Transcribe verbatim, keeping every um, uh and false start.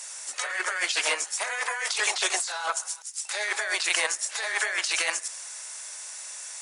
Very, very chicken, very, very chicken, chicken stop. Very, very chicken, very, very chicken.